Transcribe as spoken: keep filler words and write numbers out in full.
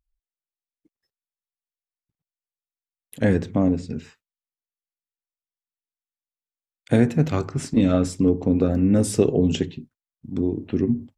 Evet, maalesef. Evet, evet, haklısın ya aslında o konuda. Hani nasıl olacak bu durum?